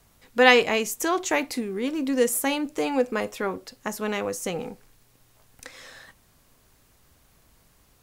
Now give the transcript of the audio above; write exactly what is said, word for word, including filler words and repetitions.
But I, I still try to really do the same thing with my throat as when I was singing.